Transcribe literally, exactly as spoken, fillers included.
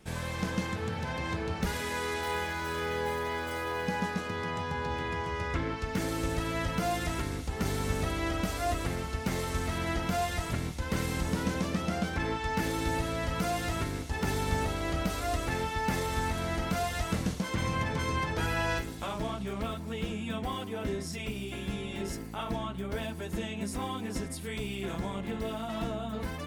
I want your disease. I want your everything as long as it's free. I want your love.